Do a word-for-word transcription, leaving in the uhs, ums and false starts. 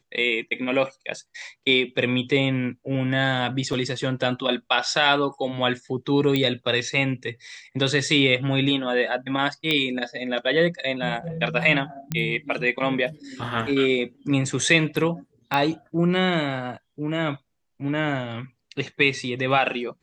eh, tecnológicas que permiten una visualización tanto al pasado como al futuro y al presente. Entonces sí, es muy lindo. Ade- Además que en la, en la playa de en la en Cartagena, que es parte de Colombia, Ajá. eh, en su centro hay una, una, una especie de barrio